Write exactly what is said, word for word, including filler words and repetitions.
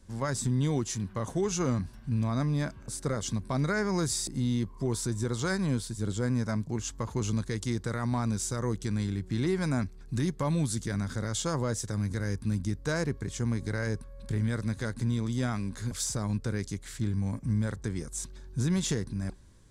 Васю не очень похожую, но она мне страшно понравилась. И по содержанию, содержание там больше похоже на какие-то романы Сорокина или Пелевина. Да и по музыке она хороша. Вася там играет на гитаре, причем играет примерно как Нил Янг в саундтреке к фильму «Мертвец». Замечательная.